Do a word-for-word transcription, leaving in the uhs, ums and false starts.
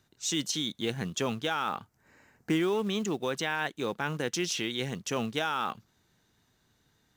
士气也很重要。比如民主国家友邦的支持也很重要。